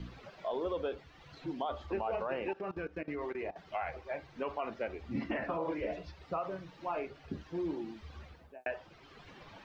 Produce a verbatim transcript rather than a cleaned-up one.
a little bit too much for this my brain. This one's going to send you over the edge. All right. Okay. No pun intended. Yeah, over the edge. Southern flight proves that